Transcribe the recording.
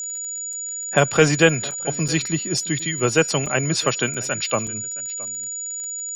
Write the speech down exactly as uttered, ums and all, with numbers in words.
Herr Präsident, offensichtlich ist durch die Übersetzung ein Missverständnis entstanden.